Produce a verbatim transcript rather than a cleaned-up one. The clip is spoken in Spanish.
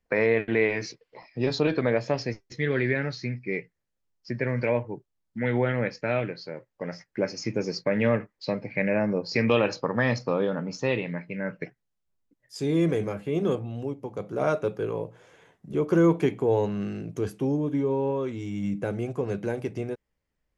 papeles. Yo solito me gastaba seis mil bolivianos sin que, sin tener un trabajo muy bueno, estable, o sea, con las clasecitas de español, son generando cien dólares por mes, todavía una miseria, imagínate. Sí, me imagino, es muy poca plata, pero yo creo que con tu estudio y también con el plan que tienes